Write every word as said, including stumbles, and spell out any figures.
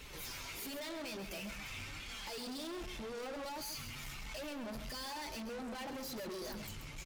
Finalmente, Aileen Wuornos es emboscada en un bar de Florida.